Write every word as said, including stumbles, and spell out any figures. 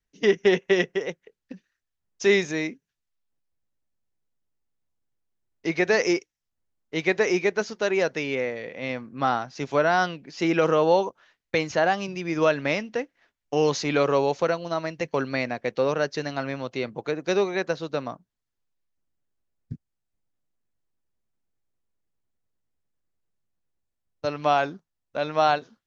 Sí, sí. ¿Y qué te, y, y qué te, y qué te asustaría a ti eh, eh, más? Si fueran, si los robots pensaran individualmente o si los robots fueran una mente colmena, que todos reaccionen al mismo tiempo. ¿Qué, qué tú crees que te asusta más? Normal, normal.